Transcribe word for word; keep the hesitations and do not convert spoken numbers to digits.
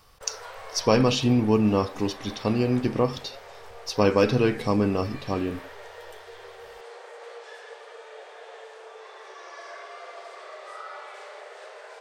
Zwei Maschinen wurden nach Großbritannien gebracht, zwei weitere kamen nach Italien.